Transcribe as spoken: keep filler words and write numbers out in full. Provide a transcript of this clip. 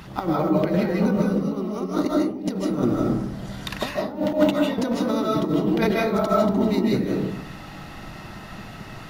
Agora vai pegar comida.